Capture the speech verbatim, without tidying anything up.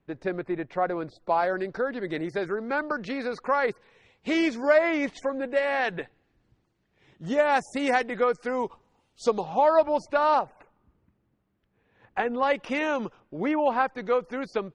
to Timothy to try to inspire and encourage him again. He says, remember Jesus Christ. He's raised from the dead. Yes, he had to go through some horrible stuff. And like him, we will have to go through some